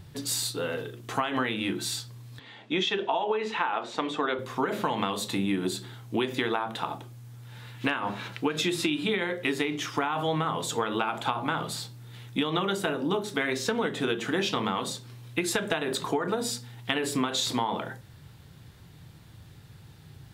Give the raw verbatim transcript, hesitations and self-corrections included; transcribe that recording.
It's uh, primary use. You should always have some sort of peripheral mouse to use with your laptop. Now, what you see here is a travel mouse or a laptop mouse. You'll notice that it looks very similar to the traditional mouse, except that it's cordless and it's much smaller.